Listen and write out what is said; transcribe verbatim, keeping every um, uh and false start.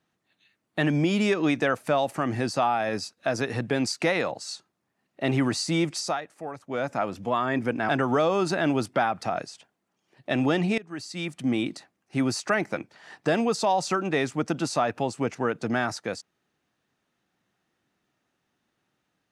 And immediately there fell from his eyes as it had been scales. And he received sight forthwith. I was blind, but now. And arose and was baptized. And when he had received meat, he was strengthened. Then was Saul certain days with the disciples which were at Damascus.